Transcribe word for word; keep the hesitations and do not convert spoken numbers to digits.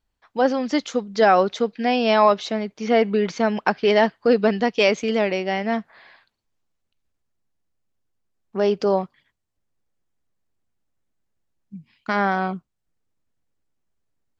बस उनसे छुप जाओ, छुपना ही है ऑप्शन, इतनी सारी भीड़ से हम अकेला कोई बंदा कैसे ही लड़ेगा, है ना। वही तो। हाँ